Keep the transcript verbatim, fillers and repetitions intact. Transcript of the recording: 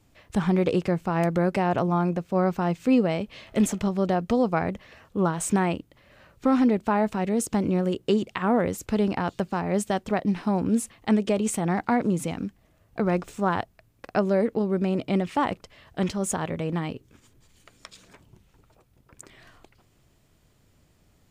The Hundred Acre Fire broke out along the four oh five freeway in Sepulveda Boulevard last night. four hundred firefighters spent nearly eight hours putting out the fires that threatened homes and the Getty Center Art Museum. A red flag alert will remain in effect until Saturday night.